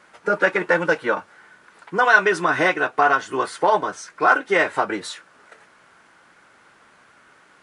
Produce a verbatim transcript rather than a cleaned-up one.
Tanto é que ele pergunta aqui, ó. Não é a mesma regra para as duas formas? Claro que é, Fabrício.